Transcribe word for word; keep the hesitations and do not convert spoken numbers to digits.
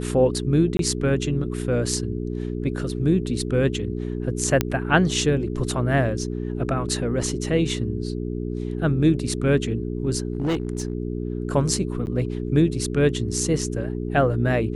thought Moody Spurgeon Macpherson, because Moody Spurgeon had said that Anne Shirley put on airs about her recitations, and Moody Spurgeon was licked. Consequently, Moody Spurgeon's sister, Ella May,